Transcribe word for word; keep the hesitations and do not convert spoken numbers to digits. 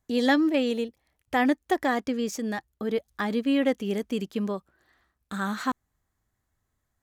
ഇളം വെയിലിൽ തണുത്ത കാറ്റ് വീശുന്ന ഒരു അരുവിയുടെ തീരത്ത് ഇരിക്കുമ്പോ, ആഹാ!